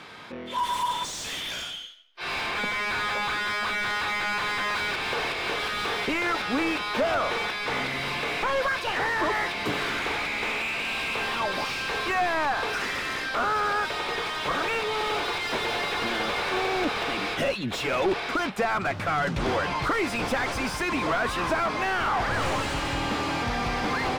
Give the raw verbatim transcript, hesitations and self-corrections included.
Here we go! Hey, watch it! Yeah! Uh, hey, Joe! Put down the cardboard! Crazy Taxi City Rush is out now!